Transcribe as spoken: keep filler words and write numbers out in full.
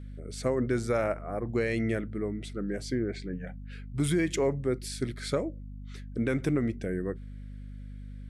ሰው እንደዛ አርጎ ያኛል ብሎም ስለሚያስብ ይመስለኛል ብዙ የጮበት ስልክ ሰው እንደንተ ነው የሚታየው በቃ